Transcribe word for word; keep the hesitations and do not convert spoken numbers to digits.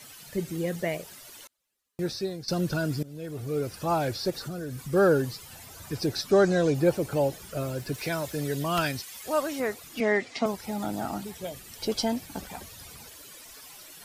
Padilla Bay. You're seeing sometimes in the neighborhood of five, six hundred birds. It's extraordinarily difficult uh, to count in your minds. What was your, your total count on that one? two ten. two ten? Okay.